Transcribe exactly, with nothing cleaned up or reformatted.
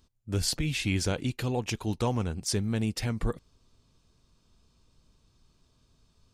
The species are ecological dominants in many temperate